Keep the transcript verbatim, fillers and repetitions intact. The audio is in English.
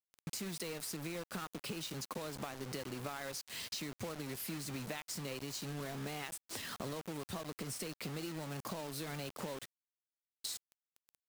Tuesday of severe complications caused by the deadly virus. She reportedly refused to be vaccinated. She didn't wear a mask. A local Republican state committee woman called Zernick, quote,